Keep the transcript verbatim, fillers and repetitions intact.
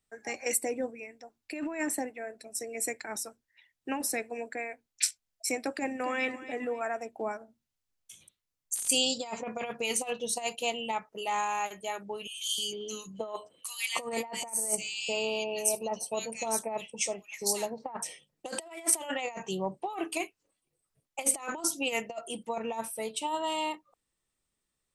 esté lloviendo. ¿Qué voy a hacer yo entonces en ese caso? No sé, como que siento que no es el, el lugar adecuado. Sí, Jafre, pero piénsalo, tú sabes que en la playa, muy lindo, con el atardecer, las fotos van a quedar súper chulas. O sea, no te vayas a lo negativo, porque estamos viendo y por la fecha de